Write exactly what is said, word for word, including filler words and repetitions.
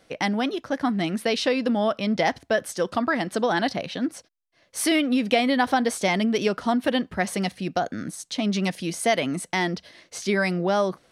And when you click on things, they show you the more in-depth but still comprehensible annotations. Soon, you've gained enough understanding that you're confident pressing a few buttons, changing a few settings, and steering well